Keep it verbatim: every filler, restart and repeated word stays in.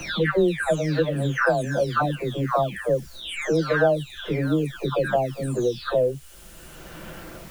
The Jews, having given his son as much as he thought fit, gave the rest to the youth to put back into its place.